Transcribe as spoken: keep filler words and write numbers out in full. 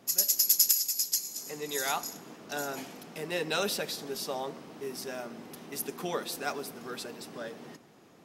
and then you're out. Um, and then another section of the song is um, is the chorus. That was the verse I just played.